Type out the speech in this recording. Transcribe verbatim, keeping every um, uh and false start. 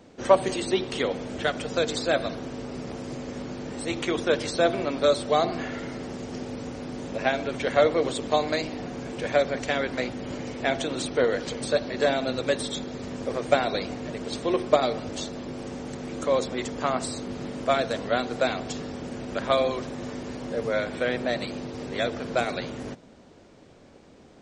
Prophet Ezekiel, chapter thirty-seven. Ezekiel thirty-seven and verse one. The hand of Jehovah was upon me. Jehovah carried me out in the spirit and set me down in the midst of a valley, and it was full of bones. He caused me to pass by them round about. Behold, there were very many in the open valley.